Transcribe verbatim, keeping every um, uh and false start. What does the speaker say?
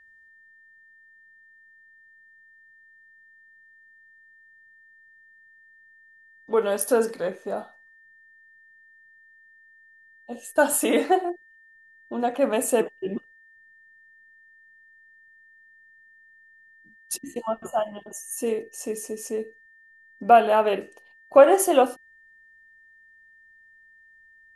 Bueno, esto es Grecia. Esta sí, una que me sé bien. Muchísimos años. Sí, sí, sí, sí. Vale, a ver. ¿Cuál es el océano?